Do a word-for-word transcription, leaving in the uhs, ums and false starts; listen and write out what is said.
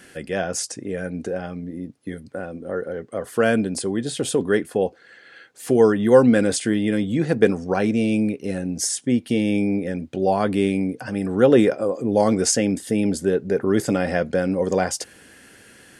a guest, and um, you, you um, are our friend, and so we just are so grateful for your ministry. You know, you have been writing and speaking and blogging, I mean, really uh, along the same themes that, that Ruth and I have been over the last